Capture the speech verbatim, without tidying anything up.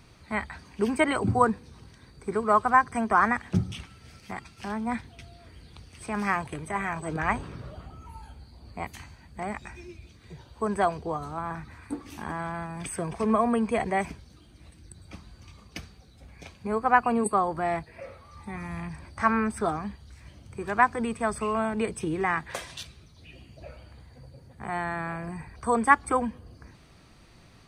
Đấy, đúng chất liệu khuôn thì lúc đó các bác thanh toán ạ. Đấy, đó nhá. Xem hàng, kiểm tra hàng thoải mái. Đấy, đấy ạ. Khuôn rồng của à, xưởng khuôn mẫu Minh Thiện đây. Nếu các bác có nhu cầu về à, thăm xưởng thì các bác cứ đi theo số địa chỉ là à, thôn Giáp Trung,